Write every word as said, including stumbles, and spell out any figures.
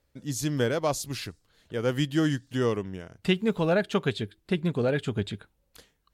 izin vere basmışım. Ya da video yüklüyorum yani. Teknik olarak çok açık. Teknik olarak çok açık.